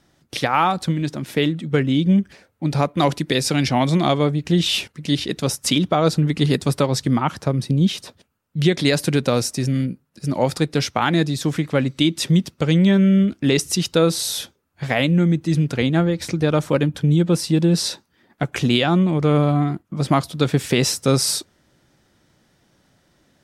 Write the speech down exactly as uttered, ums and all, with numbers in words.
klar, zumindest am Feld überlegen und hatten auch die besseren Chancen, aber wirklich, wirklich etwas Zählbares und wirklich etwas daraus gemacht haben sie nicht. Wie erklärst du dir das, diesen, diesen Auftritt der Spanier, die so viel Qualität mitbringen? Lässt sich das rein nur mit diesem Trainerwechsel, der da vor dem Turnier passiert ist, erklären? Oder was machst du dafür fest, dass